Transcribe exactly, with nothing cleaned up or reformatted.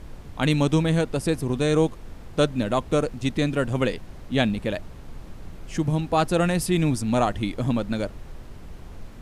आणि मधुमेह तसेच हृदयरोग तज्ज्ञ डॉक्टर जितेंद्र ढवळे यांनी केलाय। शुभम पाचरणे, सी न्यूज मराठी, अहमदनगर।